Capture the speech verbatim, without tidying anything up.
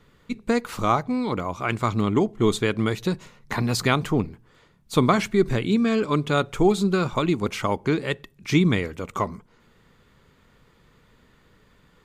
Feedback, Fragen oder auch einfach nur loblos werden möchte, kann das gern tun. Zum Beispiel per E-Mail unter tosende hollywood schaukel at gmail punkt com.